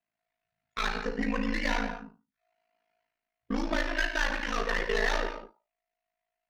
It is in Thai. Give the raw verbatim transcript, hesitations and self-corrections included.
อ่านหนังสือพิมพ์วันนี้หรือยังรู้ไหมว่านั้นกลายเป็นข่าวใหญ่ไปแล้ว